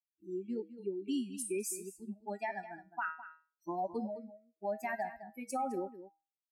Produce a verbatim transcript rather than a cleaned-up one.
也有有利于学习不同国家的文化和不同国家的同学交流。